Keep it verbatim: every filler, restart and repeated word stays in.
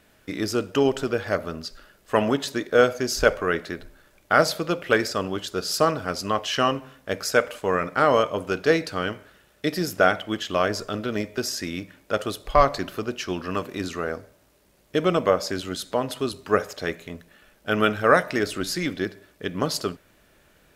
is a door to the heavens, from which the earth is separated. As for the place on which the sun has not shone, except for an hour of the daytime, it is that which lies underneath the sea that was parted for the children of Israel. Ibn Abbas's response was breathtaking, and when Heraclius received it, it must have